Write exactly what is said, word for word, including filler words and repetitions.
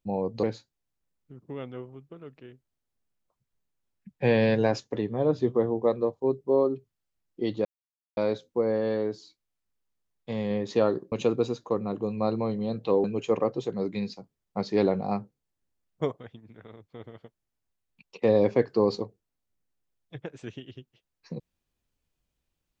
como dos. ¿Jugando fútbol o qué? Eh, las primeras sí fue jugando fútbol y ya después, eh, sí, al- muchas veces con algún mal movimiento o mucho rato se me esguinza, así de la nada. Ay, no. Qué defectuoso. Sí.